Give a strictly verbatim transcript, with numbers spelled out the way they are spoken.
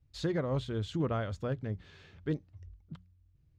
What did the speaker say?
Sikkert også øh, surdej og strikning. Men